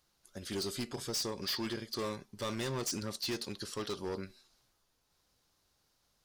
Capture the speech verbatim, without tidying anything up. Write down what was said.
Ein Philosophieprofessor und Schuldirektor war mehrmals inhaftiert und gefoltert worden.